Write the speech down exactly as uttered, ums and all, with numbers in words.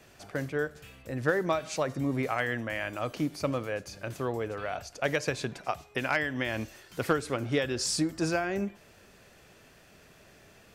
printer, and very much like the movie Iron Man, I'll keep some of it and throw away the rest. I guess I should, uh, in Iron Man, the first one, he had his suit design.